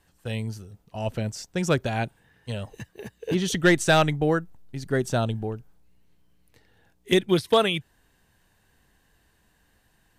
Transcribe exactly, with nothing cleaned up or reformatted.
things, the offense, things like that. You know, he's just a great sounding board. He's a great sounding board. It was funny.